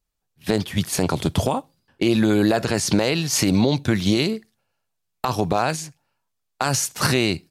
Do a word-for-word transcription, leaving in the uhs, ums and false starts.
vingt-huit cinquante-trois. Et le, l'adresse mail, c'est montpellier arobase astrée